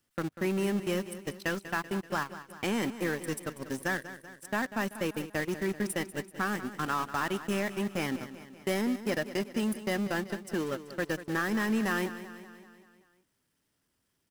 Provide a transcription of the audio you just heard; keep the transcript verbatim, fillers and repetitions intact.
From premium gifts to show-stopping flowers and irresistible desserts, start by saving thirty-three percent with Prime on all body care and candles. Then get a fifteen stem bunch of tulips for just nine ninety-nine.